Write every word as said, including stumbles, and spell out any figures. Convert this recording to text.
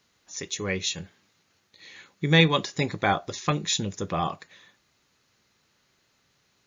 situation. We may want to think about the function of the bark